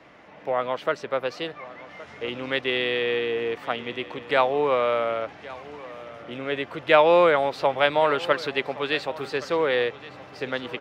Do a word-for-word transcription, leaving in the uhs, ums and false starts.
Pour un grand cheval, c'est pas facile. Et il nous met des, enfin, il met des coups de garrot. Euh, il nous met des coups de garrot et on sent vraiment le cheval se décomposer sur tous ses sauts et c'est magnifique.